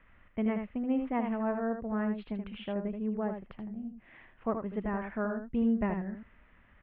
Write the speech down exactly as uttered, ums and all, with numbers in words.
The next thing they said, however, obliged him to show that he was attending, for it was about her being better.